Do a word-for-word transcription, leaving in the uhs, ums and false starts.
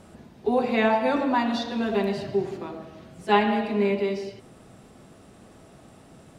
O Herr, höre meine Stimme, wenn ich rufe. Sei mir gnädig.